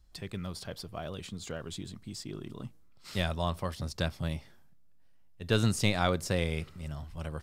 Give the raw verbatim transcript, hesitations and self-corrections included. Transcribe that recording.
taking those types of violations, drivers using P C illegally. Yeah, law enforcement is definitely, it doesn't seem, I would say, you know, whatever,